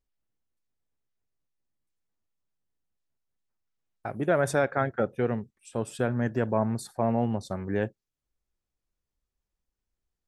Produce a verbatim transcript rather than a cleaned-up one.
Ya bir de mesela kanka atıyorum sosyal medya bağımlısı falan olmasam bile